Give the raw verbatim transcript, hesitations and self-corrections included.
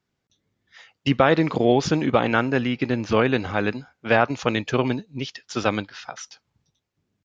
Die beiden großen übereinander liegenden Säulenhallen werden von den Türmen nicht zusammengefasst.